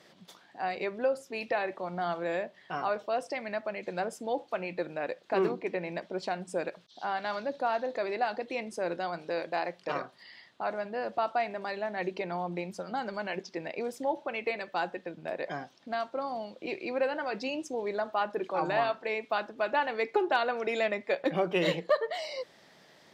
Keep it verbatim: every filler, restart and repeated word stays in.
எவ்வளவு ஸ்வீட்டா இருக்கும்னா அவரு அவர் ஃபர்ஸ்ட் டைம் என்ன பண்ணிட்டு இருந்தாரு, ஸ்மோக் பண்ணிட்டு இருந்தாரு கதவு கிட்ட நின்று. பிரசாந்த் சார், நான் வந்து காதல் கவிதையில அகத்தியன் சார் தான் வந்து டைரக்டர். அவர் வந்து பாப்பா இந்த மாதிரி எல்லாம் நடிக்கணும் அப்படின்னு சொன்னா அந்த மாதிரி நடிச்சிட்டு இருந்தேன். இவர் ஸ்மோக் பண்ணிட்டே என்ன பாத்துட்டு இருந்தாரு. நான் அப்புறம் இவரை தான் நம்ம ஜீன்ஸ் மூவி எல்லாம் பாத்துருக்கோம்ல, அப்படியே பாத்து பார்த்து ஆனா வெக்கம் தாழ முடியல எனக்கு.